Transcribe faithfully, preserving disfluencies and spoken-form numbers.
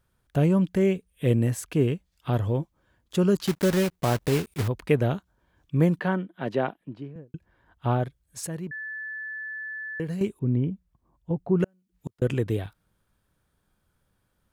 ᱛᱟᱭᱚᱢᱛᱮ N S K ᱟᱨᱦᱚᱸ ᱪᱚᱞᱚᱛᱪᱤᱛᱟᱹᱨ ᱨᱮ ᱯᱟᱴᱷ ᱮ ᱮᱦᱚᱵ ᱠᱮᱫᱟ, ᱢᱮᱱᱠᱷᱟᱱ ᱟᱡᱟᱜ ᱡᱤᱦᱟᱹᱞ ᱟᱨ ᱥᱟᱹᱨᱤ ᱵᱮᱣᱨᱟ ᱞᱟᱹᱲᱦᱟᱹᱭ ᱩᱱᱤ ᱚᱠᱩᱞᱟᱱ ᱩᱛᱟᱹᱨ ᱞᱮᱫᱮᱭᱟ ᱾